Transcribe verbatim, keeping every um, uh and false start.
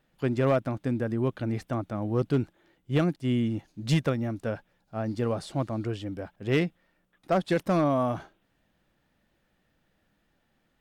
Jerwa tang tendali Afghanistan tang wotun yang ti ji tang nyam ta jerwa son tang dro jimba re ta chertang